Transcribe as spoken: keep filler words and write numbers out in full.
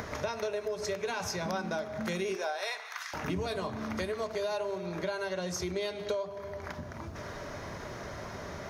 dándole música. Gracias, banda querida, ¿eh? Y bueno, tenemos que dar un gran agradecimiento